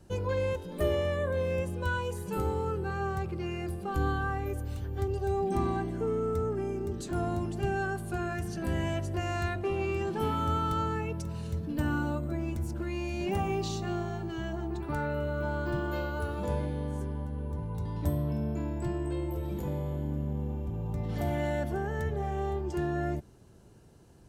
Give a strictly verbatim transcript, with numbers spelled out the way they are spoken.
With Mary's my soul magnifies, and the one who intoned the first "Let there be light" now greets creation and cries. Heaven and earth